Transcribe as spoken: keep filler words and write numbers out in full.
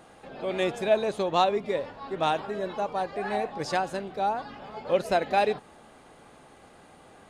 तो नेचुरल है, स्वाभाविक है कि भारतीय जनता पार्टी ने प्रशासन का और सरकारी